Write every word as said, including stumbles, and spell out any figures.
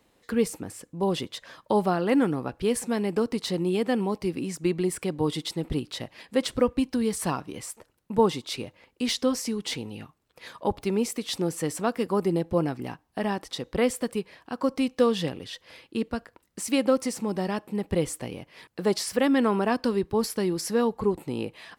Christmas, Božić. Ova Lennonova pjesma ne dotiče ni jedan motiv iz biblijske božićne priče, već propituje savjest. Božić je i što si učinio? Optimistično se svake godine ponavlja, rat će prestati ako ti to želiš. Ipak, svjedoci smo da rat ne prestaje, već s vremenom ratovi postaju sve okrutniji,